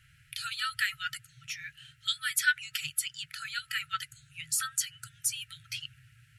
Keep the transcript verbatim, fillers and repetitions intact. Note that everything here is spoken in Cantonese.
退休計劃的僱主可為參與其職業退休計劃的僱員申請工資補貼。